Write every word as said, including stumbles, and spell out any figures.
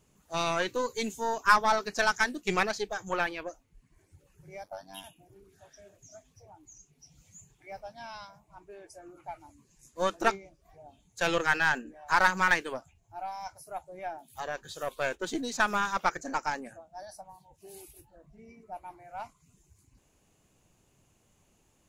Uh, itu info awal kecelakaan itu gimana sih Pak mulanya Pak? Kelihatannya dari sopir truk kelihatannya ambil jalur kanan. Oh, truk ya. Jalur kanan. Ya. Arah mana itu Pak? Arah ke Surabaya. Arah ke Surabaya. Terus ini sama apa kecelakaannya? Kecelakaannya sama mobil pribadi warna merah.